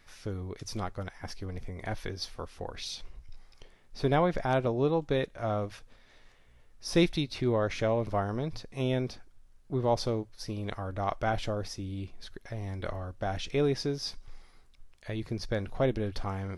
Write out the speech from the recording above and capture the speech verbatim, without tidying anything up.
foo, it's not going to ask you anything. F is for force. So now we've added a little bit of safety to our shell environment, and we've also seen our .bashrc and our bash aliases. Uh, you can spend quite a bit of time